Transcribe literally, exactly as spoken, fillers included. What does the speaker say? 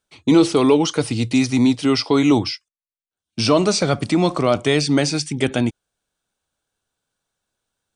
είναι ο θεολόγος καθηγητής Δημήτριος Χοηλούς. Ζώντας, αγαπητοί μου ακροατές, μέσα στην κατανοητική